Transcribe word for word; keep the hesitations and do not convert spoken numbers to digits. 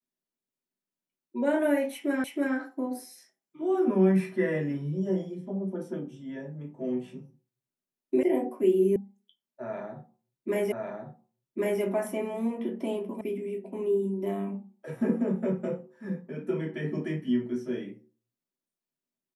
Boa noite, Mar- Marcos. Boa noite, Kelly. E aí, como foi seu dia? Me conte. Bem tranquilo, Tá, mas, tá. mas eu passei muito tempo com vídeo de comida. Eu também perco um tempinho com isso aí.